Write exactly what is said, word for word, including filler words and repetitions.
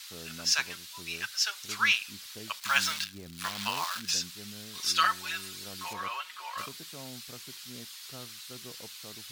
In the second movie, episode three, A Present from Mars. We'll start with Goro and Goro.